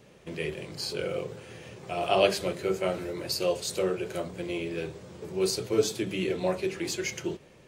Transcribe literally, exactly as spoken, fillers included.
dating. So uh, Alex, my co-founder, and myself started a company that was supposed to be a market research tool.